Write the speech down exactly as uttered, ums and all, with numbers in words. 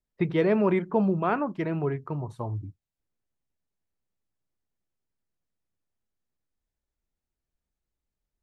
Si quieren morir como humano, quieren morir como zombie.